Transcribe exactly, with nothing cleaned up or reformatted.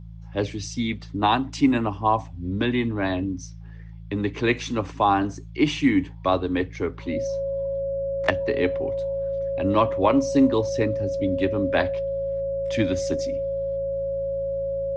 has received nineteen and a half million rands in the collection of fines issued by the Metro Police at the airport, and not one single cent has been given back to the city.